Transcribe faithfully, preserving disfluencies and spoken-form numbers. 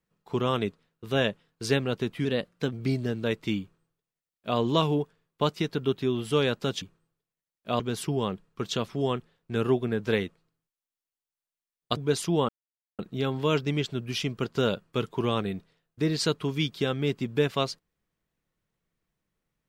Kuranit dhe zemrat e tyre të binden ndaj tij. E Allahu patjetër do t'i udhëzojë ata që e besuan, përqafuan në rrugën e drejtë. Ata besuan janë vazhdimisht në dyshim për të, për Kuranin, derisa t'u vi Kiameti befas